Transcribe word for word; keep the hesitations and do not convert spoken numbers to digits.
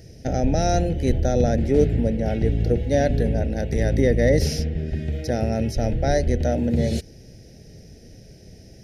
Aman, kita lanjut menyalip truknya dengan hati-hati ya guys, jangan sampai kita menyenggol